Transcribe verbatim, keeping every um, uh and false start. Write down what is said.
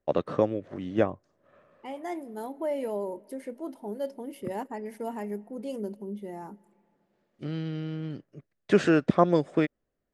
考的科目不一样。哎，那你们会有就是不同的同学，还是说还是固定的同学啊？嗯，就是他们会。